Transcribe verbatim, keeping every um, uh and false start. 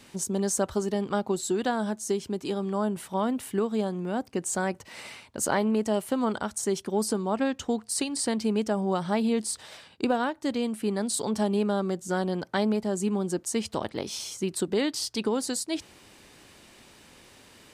Ministerpräsident Markus Söder hat sich mit ihrem neuen Freund Florian Mörth gezeigt. Das ein Meter fünfundachtzig große Model trug zehn Zentimeter hohe High Heels, überragte den Finanzunternehmer mit seinen ein Meter siebenundsiebzig deutlich. Sie zu Bild, die Größe ist nicht